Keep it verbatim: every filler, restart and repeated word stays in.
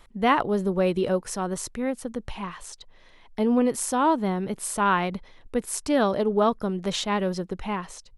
That was the way the oak saw the spirits of the past, and when it saw them it sighed, but still it welcomed the shadows of the past.